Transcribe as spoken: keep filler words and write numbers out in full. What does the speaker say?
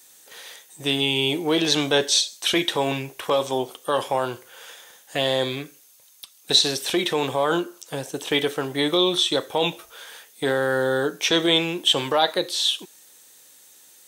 The Wheels and Bits three-tone twelve volt air horn. Um, this is a three-tone horn with the three different bugles, your pump, your tubing, some brackets.